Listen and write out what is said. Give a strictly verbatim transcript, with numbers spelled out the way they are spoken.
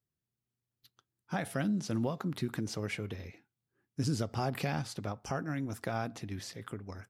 Hi, friends, and welcome to Consortio Dei. This is a podcast about partnering with God to do sacred work.